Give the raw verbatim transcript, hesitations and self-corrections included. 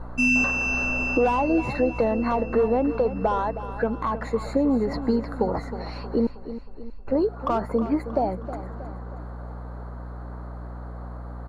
Wally's return had prevented Bart from accessing the Speed Force, in causing his death.